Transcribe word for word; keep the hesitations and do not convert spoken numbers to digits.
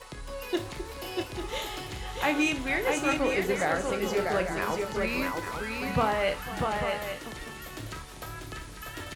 I mean, weird as circle is embarrassing because you have to like mouth breathe, but but.